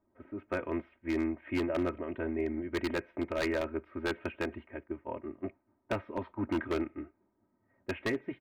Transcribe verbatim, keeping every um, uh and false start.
Das ist bei uns wie in vielen anderen Unternehmen über die letzten drei Jahre zur Selbstverständlichkeit geworden. Und das aus guten Gründen. Da stellt sich